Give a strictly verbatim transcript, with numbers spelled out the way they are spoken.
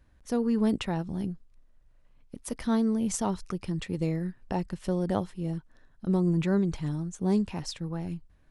So we went traveling. It's a kindly, softly country there, back of Philadelphia, among the German towns, Lancaster way.